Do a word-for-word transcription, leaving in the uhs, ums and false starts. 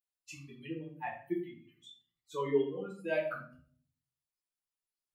to the minimum at fifty meters. So you'll notice that